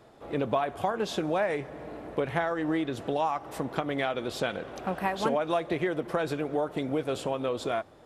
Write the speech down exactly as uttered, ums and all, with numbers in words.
In a bipartisan way, but Harry Reid is blocked from coming out of the Senate. Okay. So I'd like to hear the president working with us on those that.